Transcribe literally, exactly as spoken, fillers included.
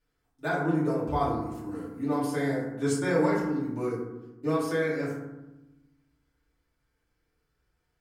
that really don't apply to me for real. You know what I'm saying? Just stay away from me, but you know what I'm saying? If